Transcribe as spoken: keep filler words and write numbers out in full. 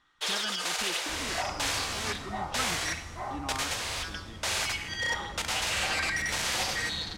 Kevin will pay tribute when he joins us in our